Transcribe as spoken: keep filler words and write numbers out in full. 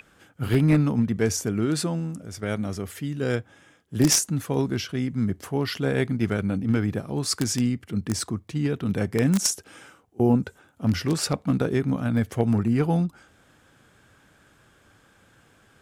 ringen um die beste Lösung. Es werden also viele Listen vollgeschrieben mit Vorschlägen, die werden dann immer wieder ausgesiebt und diskutiert und ergänzt. Und am Schluss hat man da irgendwo eine Formulierung.